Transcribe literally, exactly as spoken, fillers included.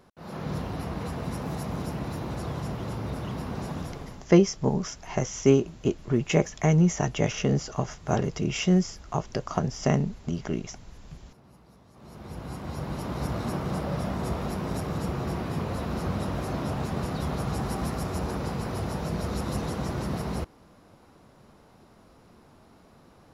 Facebook has said it rejects any suggestions of violations of the consent decrees.